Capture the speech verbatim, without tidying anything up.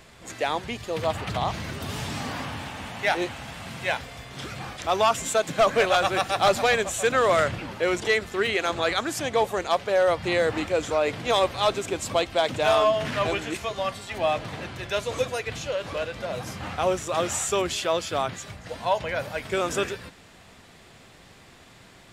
Down B kills off the top? Yeah. It, yeah. I lost the set to L A last week. I was playing Incineroar. It was game three, and I'm like, I'm just going to go for an up air up here because, like, you know, I'll just get spiked back down. No, no, Wizard's Foot launches you up. It, it doesn't look like it should, but it does. I was I was so shell-shocked. Well, oh, my God. Because I'm such a...